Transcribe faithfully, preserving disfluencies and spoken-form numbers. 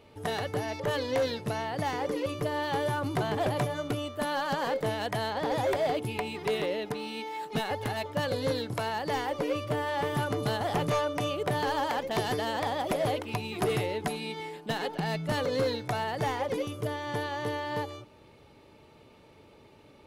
देवी नत कल्पलतिका अम्बगमिता तदायकी देवी नत कल्पलतिका